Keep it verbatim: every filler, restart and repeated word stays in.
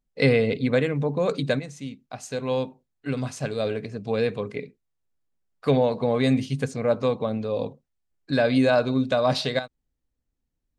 eh, y variar un poco y también sí, hacerlo lo más saludable que se puede porque como, como bien dijiste hace un rato, cuando la vida adulta va llegando,